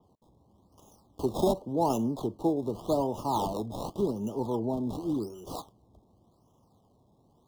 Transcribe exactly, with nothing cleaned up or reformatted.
Protect one to pull the fell hide skin over one's ears.